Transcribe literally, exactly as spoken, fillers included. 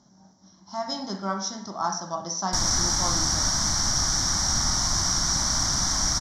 having the gumption to ask about the size of Singapore River.